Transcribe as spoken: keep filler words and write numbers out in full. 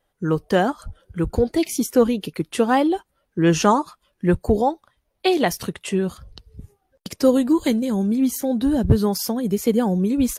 l'auteur, le contexte historique et culturel, le genre, le courant et la structure. Victor Hugo est né en mille huit cent deux à Besançon et décédé en mille huit